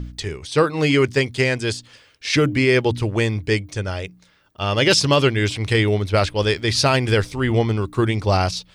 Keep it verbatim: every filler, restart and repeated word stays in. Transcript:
too. Certainly you would think Kansas should be able to win big tonight. Um, I guess some other news from K U women's basketball. They, they signed their three-woman recruiting class